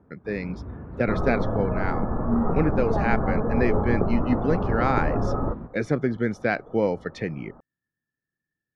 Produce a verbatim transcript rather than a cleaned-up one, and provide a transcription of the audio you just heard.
things that are status quo now. When did those happen? And they've been, you, you blink your eyes and something's been stat quo for ten years.